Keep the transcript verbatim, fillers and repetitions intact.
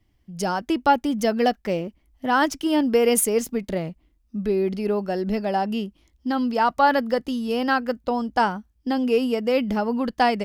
ಜಾತಿಪಾತಿ ಜಗ್ಳಕ್ಕೆ ರಾಜಕೀಯನ್ ಬೇರೆ ಸೇರ್ಸ್‌ಬಿಟ್ರೆ ಬೇಡ್ದಿರೋ ಗಲಭೆಗಳಾಗಿ ನಮ್ ವ್ಯಾಪಾರದ್ ಗತಿ ಏನಾಗತ್ತೋಂತ ನಂಗೆ ಎದೆ ಢವಗುಡ್ತಾ ಇದೆ.